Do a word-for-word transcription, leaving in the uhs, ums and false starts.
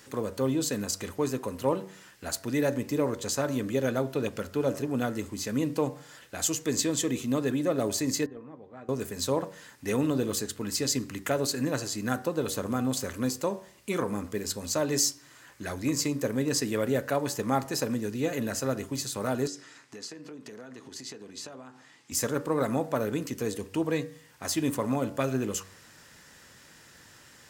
probatorios en las que el juez de control las pudiera admitir o rechazar y enviar el auto de apertura al tribunal de enjuiciamiento. La suspensión se originó debido a la ausencia de un abogado defensor de uno de los expolicías implicados en el asesinato de los hermanos Ernesto y Román Pérez González. La audiencia intermedia se llevaría a cabo este martes al mediodía en la sala de juicios orales del Centro Integral de Justicia de Orizaba y se reprogramó para el veintitrés de octubre, así lo informó el padre de los